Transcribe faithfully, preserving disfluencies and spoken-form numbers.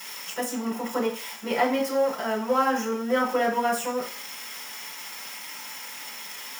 Je sais pas si vous me comprenez. Mais admettons, euh, moi je me mets en collaboration